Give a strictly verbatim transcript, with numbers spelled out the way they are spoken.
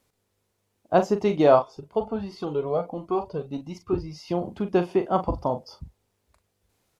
À cet égard, cette proposition de loi comporte des dispositions tout à fait importantes.